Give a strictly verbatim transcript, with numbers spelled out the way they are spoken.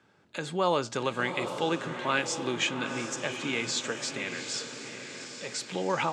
as well as delivering a fully compliant solution that meets F D A's strict standards. Explore how